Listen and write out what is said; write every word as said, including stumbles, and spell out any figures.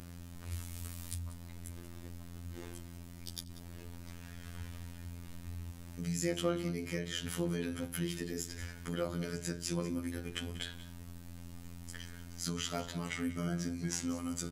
Wie sehr Tolkien den keltischen Vorbildern verpflichtet ist, wurde auch in der Rezeption immer wieder betont. So schreibt Marjorie Burns in Miss Law neunzehnhundertachtzig.